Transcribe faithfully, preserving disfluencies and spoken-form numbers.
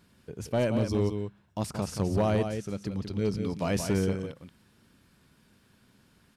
Es war es ja immer war so, so Oscars so white, so nach dem Motto, ne, sind nur Weiße und